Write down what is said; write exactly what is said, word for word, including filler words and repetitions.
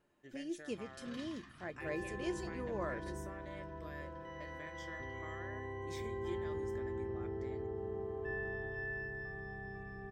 Please give horror. It to me, cried Grace. It isn't yours. On it, but adventure horror, you know who's going to be locked in.